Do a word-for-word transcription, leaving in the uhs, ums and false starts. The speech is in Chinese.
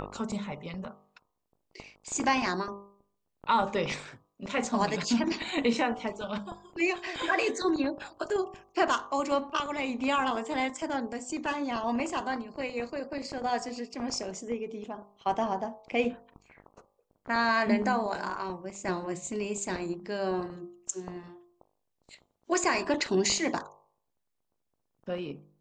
靠近海边的。西班牙吗？啊，对，你太聪明了，我的天呐，一下子猜中了。没有哪里聪明，我都快把欧洲扒过来一边儿了，我才来猜到你的西班牙。我没想到你会会会说到就是这么熟悉的一个地方。好的，好的，可以。那轮到我了啊！我想我心里想一个，嗯，我想一个城市吧。可以。